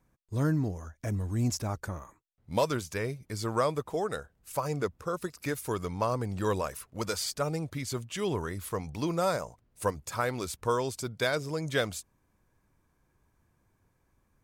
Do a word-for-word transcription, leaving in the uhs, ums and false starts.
Learn more at marines dot com. Mother's Day is around the corner. Find the perfect gift for the mom in your life with a stunning piece of jewelry from Blue Nile. From timeless pearls to dazzling gems.